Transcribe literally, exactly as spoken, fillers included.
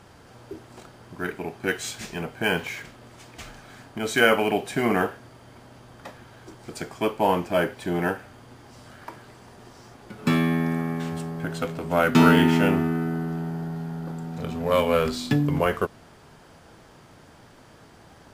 Great little picks in a pinch. You'll see I have a little tuner. It's a clip-on type tuner. Just picks up the vibration as well as the micro